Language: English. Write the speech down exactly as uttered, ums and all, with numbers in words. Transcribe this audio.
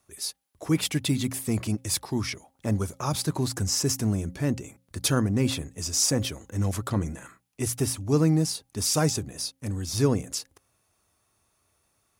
Quick strategic thinking is crucial, and with obstacles consistently impending, determination is essential in overcoming them. It's this willingness, decisiveness, and resilience